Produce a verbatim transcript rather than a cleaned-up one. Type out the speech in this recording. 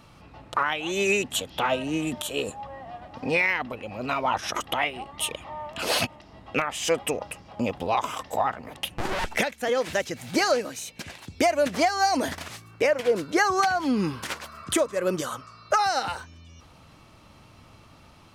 Таити, Таити. Не были мы на ваших Таити. Нас и тут неплохо кормят. Как царев, значит, делалось? Первым делом, первым делом... Чего первым делом? А!